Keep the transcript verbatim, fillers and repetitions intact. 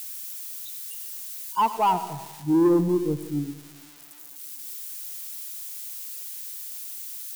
Akwa akwa dị n'elu efere.